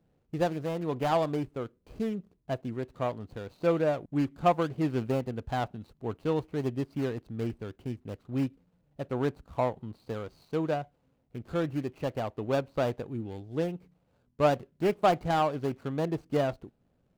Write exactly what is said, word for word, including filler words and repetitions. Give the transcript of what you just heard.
He's having his annual gala May thirteenth at the Ritz-Carlton in Sarasota. We've covered his event in the past in Sports Illustrated. This year it's May thirteenth next week at the Ritz-Carlton Sarasota. I encourage you to check out the website that we will link. But Dick Vitale is a tremendous guest.